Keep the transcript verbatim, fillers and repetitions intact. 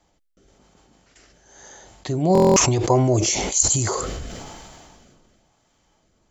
ты можешь мне помочь стих